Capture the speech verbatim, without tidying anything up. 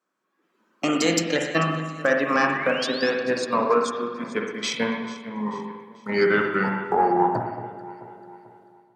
Indeed, Clifton Ferryman considered his novels to be sufficient in mere brain power.